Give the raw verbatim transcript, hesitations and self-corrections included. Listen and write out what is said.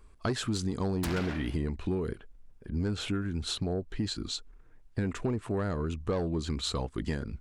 Ice was the only remedy he employed, administered in small pieces, and in twenty-four hours Bell was himself again.